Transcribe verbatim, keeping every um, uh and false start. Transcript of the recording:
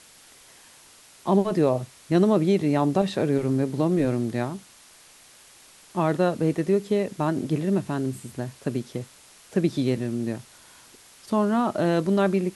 Ama diyor yanıma bir yandaş arıyorum ve bulamıyorum diyor. Arda Bey de diyor ki ben gelirim efendim sizle tabii ki. Tabii ki gelirim diyor. Sonra e, bunlar birlikte